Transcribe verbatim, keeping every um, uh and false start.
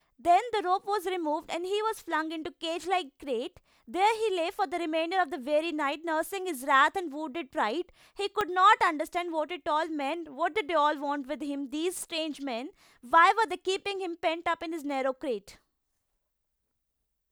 Then the rope was removed and he was flung into cage-like crate. There he lay for the remainder of the weary night, nursing his wrath and wounded pride. He could not understand what it all meant. What did they all want with him, these strange men? Why were they keeping him pent up in his narrow crate?